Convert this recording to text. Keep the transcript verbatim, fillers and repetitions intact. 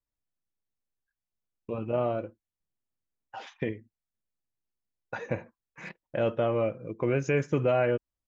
Pô, da hora. Sim. É, eu tava, eu comecei a estudar,